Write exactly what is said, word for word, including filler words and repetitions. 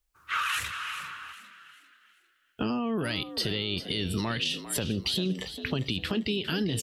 Alright, today is March seventeenth, twenty twenty. On this